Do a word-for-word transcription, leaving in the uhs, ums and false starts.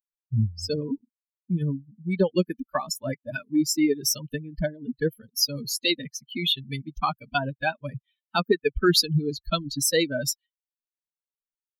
Mm-hmm. So, you know, we don't look at the cross like that. We see it as something entirely different. So state execution, maybe talk about it that way. How could the person who has come to save us